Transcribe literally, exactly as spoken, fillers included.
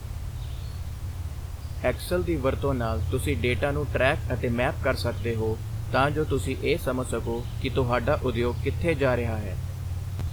Excel ਦੀ ਵਰਤੋਂ ਨਾਲ ਤੁਸੀਂ ਡੇਟਾ ਨੂੰ ਟਰੈਕ ਅਤੇ ਮੈਪ ਕਰ ਸਕਦੇ ਹੋ ਤਾਂ ਜੋ ਤੁਸੀਂ ਇਹ ਸਮਝ ਸਕੋ ਕਿ ਤੁਹਾਡਾ ਉਦਯੋਗ ਕਿੱਥੇ ਜਾ ਰਿਹਾ ਹੈ।